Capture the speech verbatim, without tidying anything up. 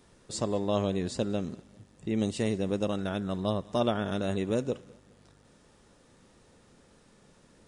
صلى الله عليه وسلم في من شهد بدرا لعل الله اطلع على أهل بدر